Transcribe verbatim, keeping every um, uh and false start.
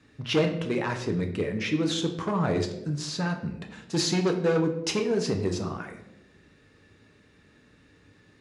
gently at him again, she was surprised and saddened to see that there were tears in his eyes.